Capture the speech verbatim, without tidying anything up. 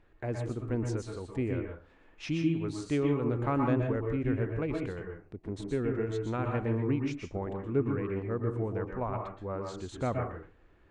As for the Princess Sophia, she was still in the convent where Peter had placed her, the conspirators not having reached the point of liberating her before their plot was discovered.